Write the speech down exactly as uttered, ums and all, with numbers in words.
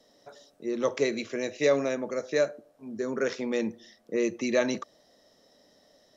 eh, lo que diferencia una democracia de un régimen eh, tiránico.